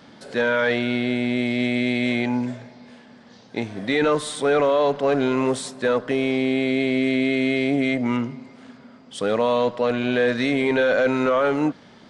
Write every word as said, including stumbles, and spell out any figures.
نستعين اهدنا الصراط المستقيم صراط الذين أنعمت